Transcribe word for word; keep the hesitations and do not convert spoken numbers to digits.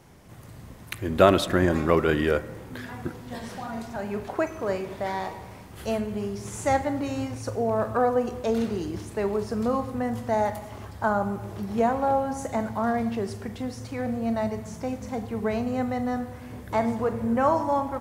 And Donna Strand wrote a... Uh, I just want to tell you quickly that in the seventies or early eighties, there was a movement that um, yellows and oranges produced here in the United States had uranium in them and would no longer